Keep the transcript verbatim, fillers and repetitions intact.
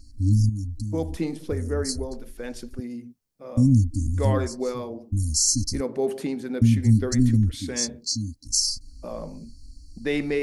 Both teams played very well defensively, uh, guarded well. You know, both teams ended up shooting thirty-two percent. Um, they made